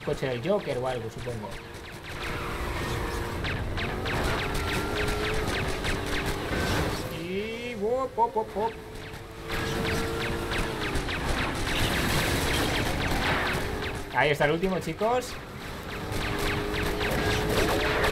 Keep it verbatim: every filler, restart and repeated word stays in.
Puede ser el Joker o algo, supongo. Y... Wop, wop, wop, wop. Ahí está el último, chicos.